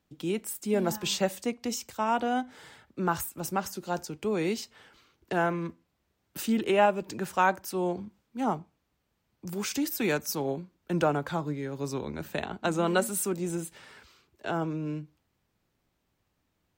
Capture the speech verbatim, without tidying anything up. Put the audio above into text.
Wie geht's dir ja. und was beschäftigt dich gerade? Machst, was machst du gerade so durch? Ähm, viel eher wird gefragt so, ja, wo stehst du jetzt so in deiner Karriere so ungefähr? Also und das ist so dieses, ähm,